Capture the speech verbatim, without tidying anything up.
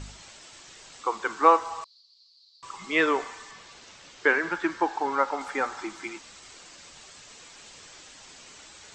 con temblor, con miedo, pero al mismo tiempo con una confianza infinita.